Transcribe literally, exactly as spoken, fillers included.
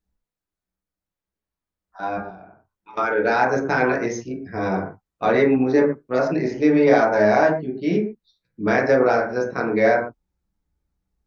हाँ, और राजस्थान इसलिए, हाँ, और ये मुझे प्रश्न इसलिए भी याद आया क्योंकि मैं जब राजस्थान गया